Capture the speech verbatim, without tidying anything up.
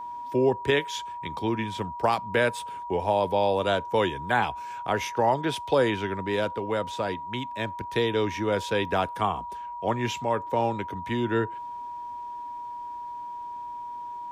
four picks, including some prop bets. We'll have all of that for you. Now, our strongest plays are going to be at the website, meat and potatoes U S A dot com. On your smartphone, the computer,